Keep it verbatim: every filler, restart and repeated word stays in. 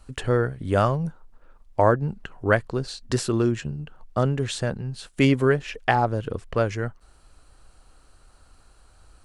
her young, ardent, reckless, disillusioned, under sentence, feverish, avid of pleasure.